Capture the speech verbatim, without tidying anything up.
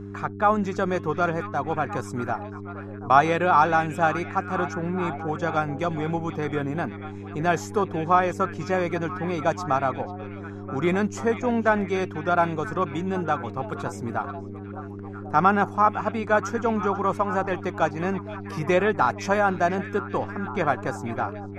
가까운 지점에 도달했다고 밝혔습니다. 마예르 알-안사리 카타르 총리 보좌관 겸 외무부 대변인은 이날 수도 도하에서 기자회견을 통해 이같이 말하고 우리는 최종 단계에 도달한 것으로 믿는다고 덧붙였습니다. 다만 합의가 최종적으로 성사될 때까지는 기대를 낮춰야 한다는 뜻도 함께 밝혔습니다.